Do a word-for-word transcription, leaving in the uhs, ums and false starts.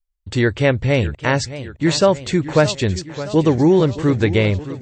to your campaign. Ask yourself two questions. Will the rule improve the game?